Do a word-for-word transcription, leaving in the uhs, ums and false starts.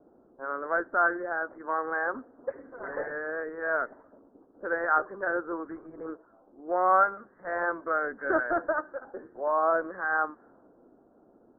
And on the right side we have Yvonne Lamb. Yeah, yeah. Today our competitors will be eating one hamburger. One ham.